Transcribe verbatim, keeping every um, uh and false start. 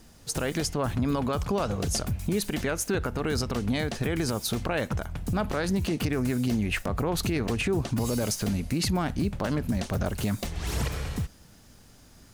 Строительство немного откладывается. Есть препятствия, которые затрудняют реализацию проекта. На празднике Кирилл Евгеньевич Покровский вручил благодарственные письма и памятные подарки.